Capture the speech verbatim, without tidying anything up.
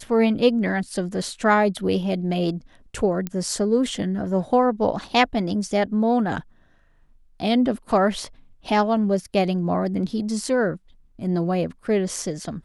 were in ignorance of the strides we had made toward the solution of the horrible happenings at Mona. And, of course, Helen was getting more than he deserved in the way of criticism.